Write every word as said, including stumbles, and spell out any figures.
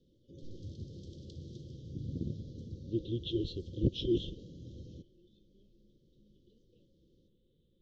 Выключайся, включусь.